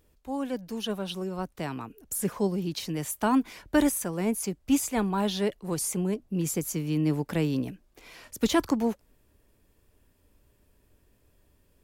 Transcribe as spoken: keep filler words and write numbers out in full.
Погляд – дуже важлива тема – психологічний стан переселенців після майже восьми місяців війни в Україні. Спочатку був